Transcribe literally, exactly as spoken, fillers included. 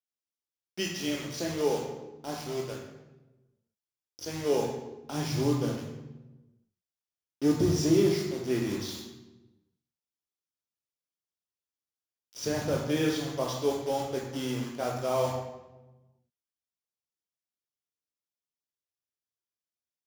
pedindo: Senhor, ajuda. Senhor, ajuda. Eu desejo fazer isso. Certa vez um pastor conta que um casal